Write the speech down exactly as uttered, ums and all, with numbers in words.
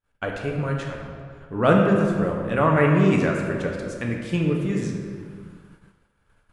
I take my child, run to the throne, and on my knees ask for justice, and the king refuses it.